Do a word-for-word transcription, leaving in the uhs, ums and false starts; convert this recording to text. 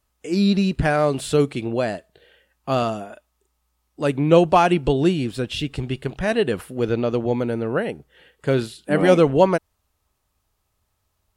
eighty pounds soaking wet. Uh, like nobody believes that she can be competitive with another woman in the ring because every right. other woman